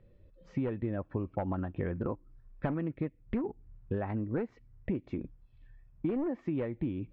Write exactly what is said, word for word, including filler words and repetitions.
C L ಟಿನ full ಫಾರ್ಮನ್ನು ಕೇಳಿದ್ರು, communicative language teaching. ಇನ್ C L T